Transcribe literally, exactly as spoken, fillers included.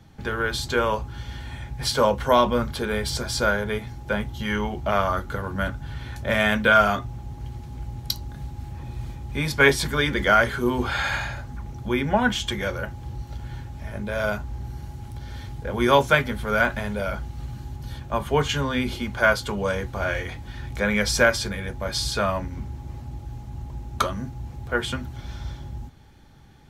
there is still it's still a problem in today's society. Thank you, uh, government. And uh, he's basically the guy who we marched together, and uh, we all thank him for that. And uh, unfortunately, he passed away by getting assassinated by some gun person.